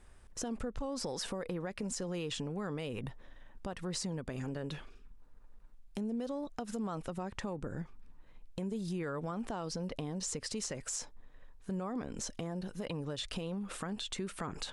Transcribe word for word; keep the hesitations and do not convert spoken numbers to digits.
Some proposals for a reconciliation were made, but were soon abandoned. In the middle of the month of October, in the year one thousand sixty-six, the Normans and the English came front to front.